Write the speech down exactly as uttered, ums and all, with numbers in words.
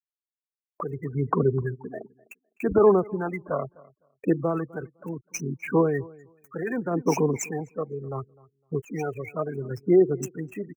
quelli che vincono evidentemente, che però una finalità che vale per tutti, cioè prendere intanto conoscenza della dottrina sociale della Chiesa, dei principi,